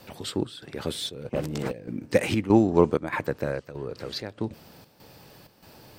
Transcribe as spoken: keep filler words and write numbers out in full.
الخصوص يخص يعني تأهيله وربما حتى توسيعته.